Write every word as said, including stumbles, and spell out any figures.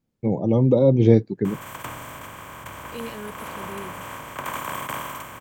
وألوان بقى بيجات وكده. إيه الألوان التقليدية دي؟